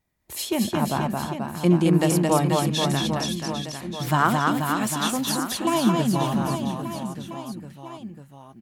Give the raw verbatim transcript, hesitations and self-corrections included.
aber, in dem das Bäumchen stand, war fast schon zu klein geworden.